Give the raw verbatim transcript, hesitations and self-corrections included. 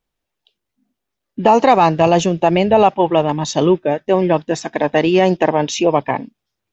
D'altra banda, l'Ajuntament de la Pobla de Massaluca té un lloc de secretaria a intervenció vacant.